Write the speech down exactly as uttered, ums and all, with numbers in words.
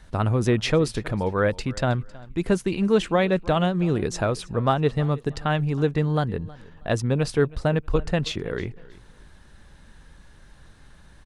Don Jose chose to come over at tea time because the English rite at Donna Amelia's house reminded him of the time he lived in London as minister plenipotentiary.